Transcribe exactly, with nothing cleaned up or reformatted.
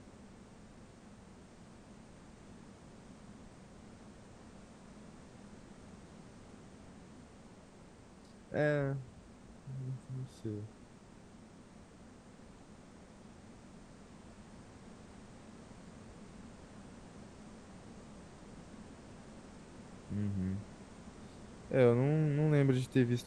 É, não não sei. Uhum. É, eu não, não lembro de ter visto